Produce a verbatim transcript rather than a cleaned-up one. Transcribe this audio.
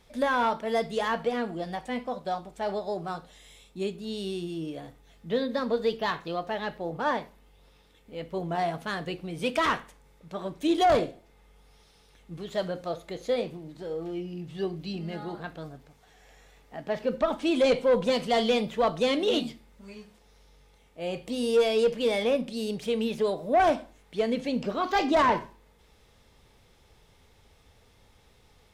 Là, elle a dit, ah ben oui, on a fait un cordon pour faire voir au monde. Il a dit, donne-nous dans vos écartes, il va faire un pommet. Un pommet, enfin, avec mes écartes, pour filer. Vous ne savez pas ce que c'est, vous, ils vous ont dit, mais non. Vous ne comprenez pas. Parce que pour filer, il faut bien que la laine soit bien mise. Oui. Et puis, euh, il a pris la laine, puis il me s'est mis au roi, puis on a fait une grande agaille.